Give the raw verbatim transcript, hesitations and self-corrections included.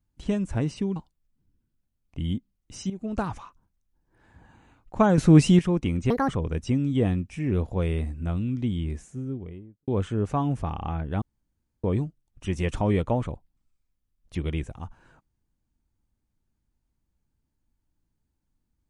天才修道。第一，吸功大法，快速吸收顶尖高手的经验、智慧、能力、思维、做事方法，然后作用，直接超越高手。举个例子啊，